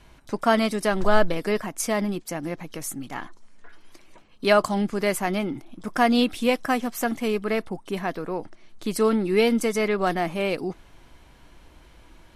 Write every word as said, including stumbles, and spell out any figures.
북한의 주장과 맥을 같이 하는 입장을 밝혔습니다. 이어 공 부대사는 북한이 비핵화 협상 테이블에 복귀하도록 기존 유엔 제재를 완화해 우